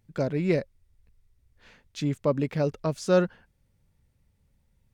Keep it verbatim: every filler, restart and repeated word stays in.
कर रही है। चीफ पब्लिक हेल्थ अफसर